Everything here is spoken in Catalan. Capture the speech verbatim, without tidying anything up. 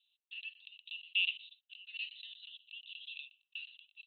Ara com també, amb gràcies a explotació, agrupament